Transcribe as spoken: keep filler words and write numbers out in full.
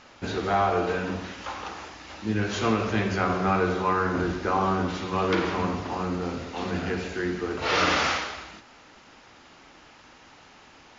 about it, and you know, some of the things I'm not as learned as Don and some others on on the on the history, but. Uh,